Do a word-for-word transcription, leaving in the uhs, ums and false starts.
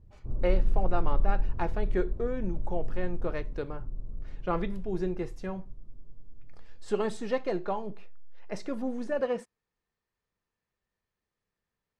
est fondamentale afin qu'eux nous comprennent correctement. J'ai envie de vous poser une question. Sur un sujet quelconque, est-ce que vous vous adressez